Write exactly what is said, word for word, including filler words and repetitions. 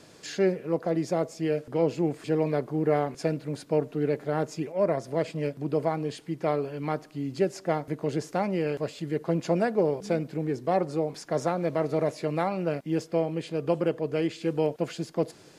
Trzy lokalizacje: Gorzów, Zielona Góra, Centrum Sportu i Rekreacji oraz właśnie budowany szpital matki i dziecka. Wykorzystanie właściwie kończonego centrum jest bardzo wskazane, bardzo racjonalne i jest to, myślę, dobre podejście, bo to wszystko